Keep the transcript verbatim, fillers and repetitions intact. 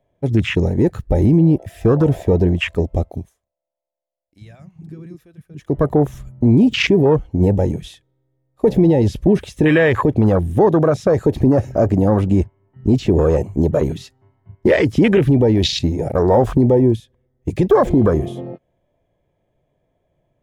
каждый человек по имени Федор Федорович Колпаков. «Я, — говорил Федор Федорович Колпаков, — ничего не боюсь. Хоть меня из пушки стреляй, хоть меня в воду бросай, хоть меня огнем жги. Ничего я не боюсь. Я и тигров не боюсь, и орлов не боюсь, и китов не боюсь.